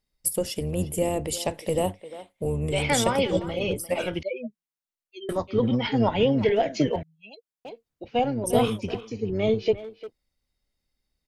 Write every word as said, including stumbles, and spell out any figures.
السوشيال ميديا بالشكل ده ومش إن إحنا بالشكل نوعّي اللي هو الأمهات، أنا صحّي. بيضايقني اللي مطلوب إن إحنا نوعّيهم دلوقتي الأمهات، وفعلًا والله صح. أنتِ جبتِ في دماغي فكرة